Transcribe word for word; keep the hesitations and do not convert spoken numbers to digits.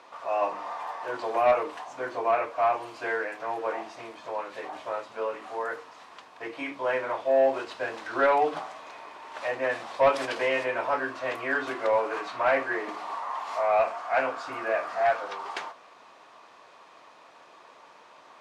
Um, there's a lot of there's a lot of problems there, and nobody seems to want to take responsibility for it. They keep blaming a hole that's been drilled and then plugged and abandoned one hundred ten years ago that it's migrating. Uh, I don't see that happening.